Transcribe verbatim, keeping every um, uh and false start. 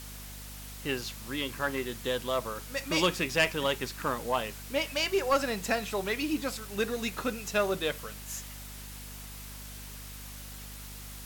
his reincarnated dead lover, ma- who ma- looks exactly like his current wife. Ma- maybe it wasn't intentional. Maybe he just literally couldn't tell the difference.